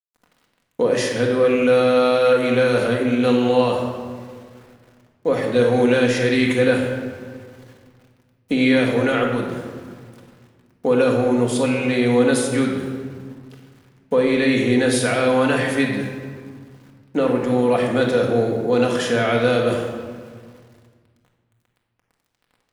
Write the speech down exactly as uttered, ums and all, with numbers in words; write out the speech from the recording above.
وأشهد أن لا إله إلا الله وحده لا شريك له إياه نعبد وله نصلي ونسجد وإليه نسعى ونحفد نرجو رحمته ونخشى عذابه.